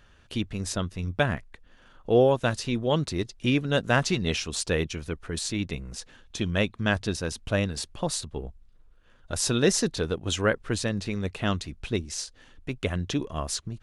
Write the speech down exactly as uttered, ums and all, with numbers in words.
keeping something back, or that he wanted, even at that initial stage of the proceedings, to make matters as plain as possible, a solicitor that was representing the county police began to ask me